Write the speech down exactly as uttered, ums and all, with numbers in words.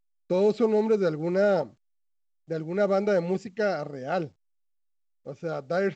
todos son nombres de alguna, de alguna banda de música real. O sea, Dire